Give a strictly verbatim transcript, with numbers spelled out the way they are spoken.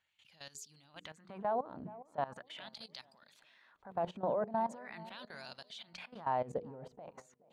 Because you know it doesn't take that long, says Shantae Duckworth, professional organizer and founder of Shantaeize Your Space.